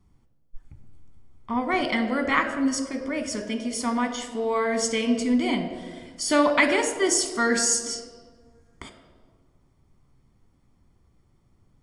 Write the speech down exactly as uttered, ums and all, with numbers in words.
All right, and we're back from this quick break, so thank you so much for staying tuned in. So I guess this first